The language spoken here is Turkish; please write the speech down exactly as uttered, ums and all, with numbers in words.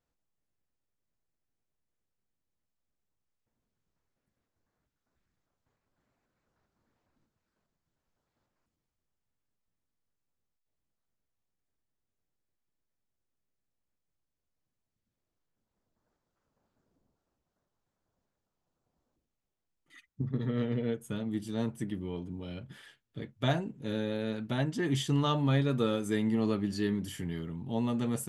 Evet, sen vigilante gibi oldun baya. Bak ben e, bence ışınlanmayla da zengin olabileceğimi düşünüyorum. Onunla da